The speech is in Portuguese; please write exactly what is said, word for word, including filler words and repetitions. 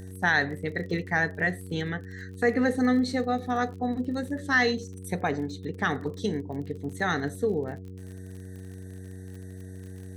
sabe? Sempre aquele cara pra cima. Só que você não me chegou a falar como que você faz. Você pode me explicar um pouquinho como que funciona a sua?